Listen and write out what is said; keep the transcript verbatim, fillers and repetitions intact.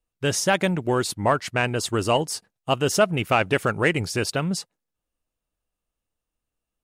the second worst March Madness results of the seventy-five different rating systems,